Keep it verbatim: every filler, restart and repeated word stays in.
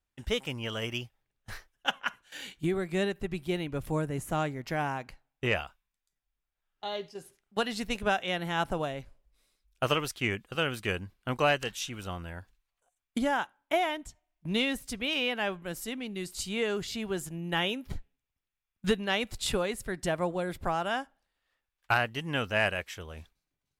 I'm picking you, lady. You were good at the beginning before they saw your drag. Yeah. I just, what did you think about Anne Hathaway? I thought it was cute. I thought it was good. I'm glad that she was on there. Yeah. And news to me, and I'm assuming news to you, she was ninth, the ninth choice for Devil Wears Prada. I didn't know that, actually.